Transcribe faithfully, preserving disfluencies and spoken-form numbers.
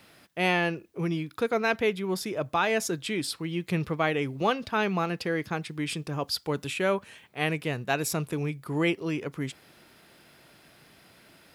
And when you click on that page, you will see a Buy Us a Juice, where you can provide a one-time monetary contribution to help support the show. And again, that is something we greatly appreciate.